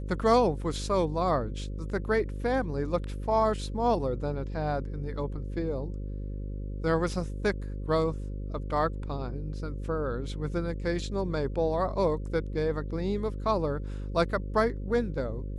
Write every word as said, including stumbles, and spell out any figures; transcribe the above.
The grove was so large that the great family looked far smaller than it had in the open field. There was a thick growth of dark pines and firs, with an occasional maple or oak that gave a gleam of color like a bright window